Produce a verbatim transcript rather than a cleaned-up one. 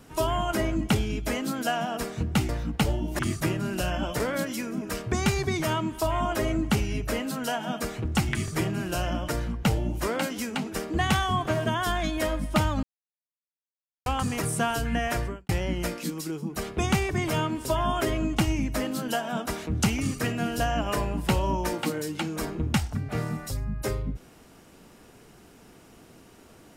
Falling deep in love, oh, deep in love for you. Baby, I'm falling deep in love, deep in love over you. Now that I have found, promise I'll never make you blue. Baby, I'm falling deep in love, deep in love over you.